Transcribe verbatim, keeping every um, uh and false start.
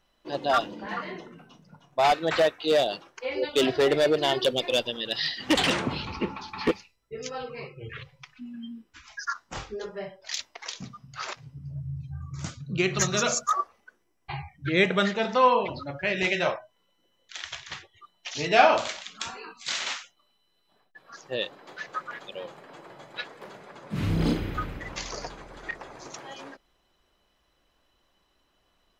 था, बाद में चेक किया किल फीड में भी नाम चमक रहा था मेरा। गेट तो बंद कर, गेट बंद कर दो, रखे लेके जाओ, ले जाओ। है